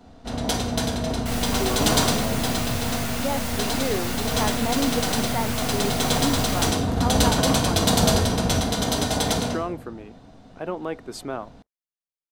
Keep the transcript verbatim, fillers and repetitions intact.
Yes, we do. We have many different scents for you to choose from. How about this one? It's too strong for me. I don't like the smell.